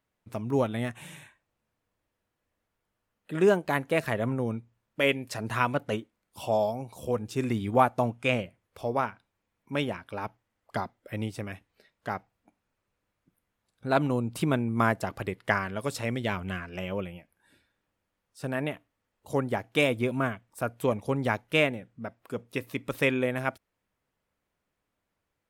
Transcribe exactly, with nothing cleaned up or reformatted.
สำรวจอะไรเงี้ยเรื่องการแก้ไขรัฐธรรมนูญเป็นฉันทามติของคนชิลีว่าต้องแก้เพราะว่าไม่อยากรับกับไอ้นี่ใช่ไหมกับรัฐธรรมนูญที่มันมาจากเผด็จการแล้วก็ใช้มายาวนานแล้วอะไรเงี้ยฉะนั้นเนี่ยคนอยากแก้เยอะมากสัดส่วนคนอยากแก้เนี่ยแบบเกือบ เจ็ดสิบเปอร์เซ็นต์ เลยนะครับ